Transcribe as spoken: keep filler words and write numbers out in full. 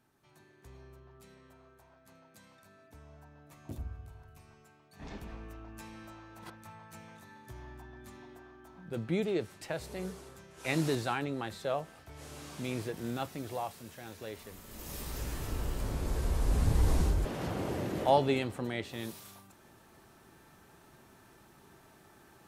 The beauty of testing and designing myself means that nothing's lost in translation. All the information